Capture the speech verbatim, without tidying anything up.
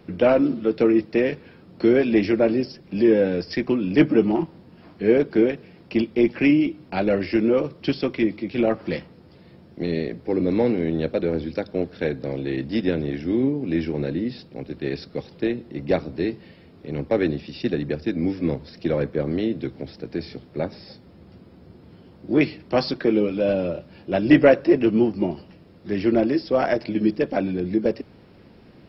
Dans l'autorité que les journalistes euh, circulent librement et que, qu'ils écrivent à leurs journaux tout ce qui, qui, qui leur plaît. Mais pour le moment, il n'y a pas de résultat concret. Dans les dix derniers jours, les journalistes ont été escortés et gardés et n'ont pas bénéficié de la liberté de mouvement, ce qui leur est permis de constater sur place. Oui, parce que le, la, la liberté de mouvement des journalistes doit être limitée par la liberté.